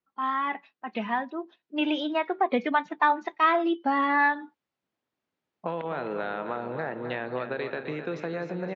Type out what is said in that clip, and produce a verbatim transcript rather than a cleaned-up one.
Par padahal tuh niliinnya tuh pada cuman setahun sekali, Bang. Oalah, makanya kok dari tadi itu saya sebenarnya